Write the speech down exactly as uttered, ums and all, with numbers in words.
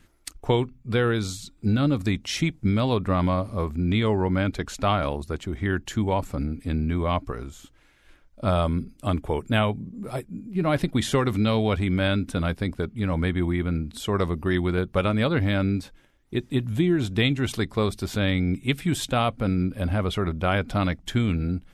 Quote, there is none of the cheap melodrama of neo-romantic styles that you hear too often in new operas, um, unquote. Now, I, you know, I think we sort of know what he meant, and I think that, you know, maybe we even sort of agree with it. But on the other hand, it, it veers dangerously close to saying if you stop and, and have a sort of diatonic tune